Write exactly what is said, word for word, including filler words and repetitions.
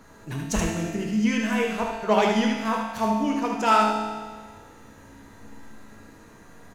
น้ำใจไมตรีที่ยื่นให้ครับรอยยิ้มครับคำพูดคำจา